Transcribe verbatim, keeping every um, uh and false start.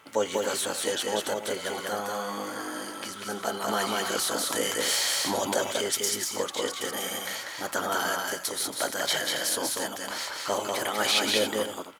Pojika sostes motate jamata kizblan palamaji soste motate sis korchestene matanga te to supada cha soste ka karanga shinde